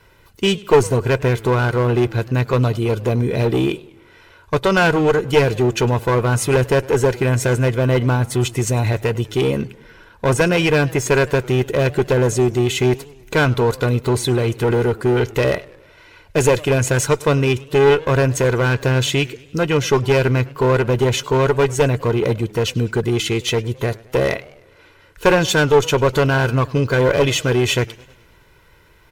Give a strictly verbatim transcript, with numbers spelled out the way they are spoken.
Így gazdag repertoárral léphetnek a nagy érdemű elé. A tanár úr Gyergyócsomafalván született ezerkilencszáznegyvenegy. március tizenhetedikén. A zene iránti szeretetét, elköteleződését kántortanító szüleitől örökölte. ezerkilencszázhatvannégytől a rendszerváltásig nagyon sok gyermekkar, vegyeskar vagy zenekari együttes működését segítette. Ferenc Sándor Csaba tanárnak munkája elismerések